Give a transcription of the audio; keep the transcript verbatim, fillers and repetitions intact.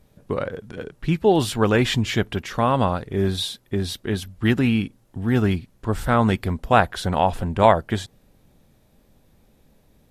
people's relationship to trauma is is is really, really profoundly complex and often dark. Just